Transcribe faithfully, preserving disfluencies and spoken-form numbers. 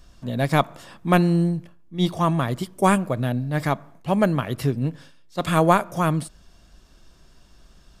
เนี่ยนะครับมันมีความหมายที่กว้างกว่านั้นนะครับเพราะมันหมายถึงสภาวะความ